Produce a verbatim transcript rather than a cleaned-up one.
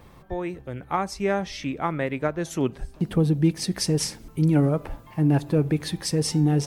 apoi în Asia și America de Sud. It was a big success in Europe and after a big success in Asia.